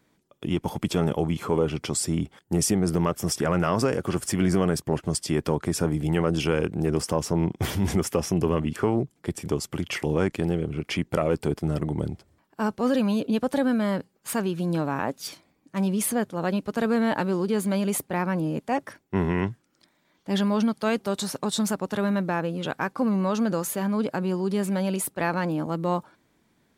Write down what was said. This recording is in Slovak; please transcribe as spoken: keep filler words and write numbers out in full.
je pochopiteľne o výchove, že čo si nesieme z domácnosti, ale naozaj akože v civilizovanej spoločnosti je to OK sa vyviňovať, že nedostal som, nedostal som doma výchovu, keď si dospelý človek, ja neviem, že či práve to je ten argument. A pozri, my nepotrebujeme sa vyviňovať, ani vysvetľovať, my potrebujeme, aby ľudia zmenili správanie, je tak? Mhm. Takže možno to je to, čo, o čom sa potrebujeme baviť, že ako my môžeme dosiahnuť, aby ľudia zmenili správanie, lebo